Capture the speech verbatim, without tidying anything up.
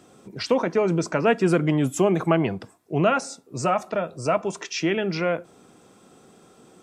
Что хотелось бы сказать из организационных моментов. У нас завтра запуск челленджа